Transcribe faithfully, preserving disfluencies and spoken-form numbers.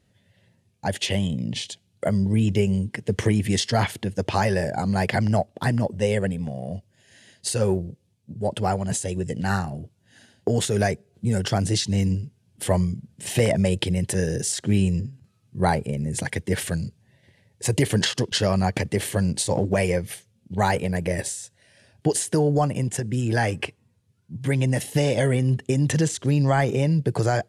I've changed. I'm reading the previous draft of the pilot. I'm like, I'm not, I'm not there anymore. So what do I want to say with it now? Also, like, you know, transitioning from theatre making into screen writing is like a different, it's a different structure and like a different sort of way of writing, I guess. But still wanting to be like bringing the theatre in into the screenwriting, because I,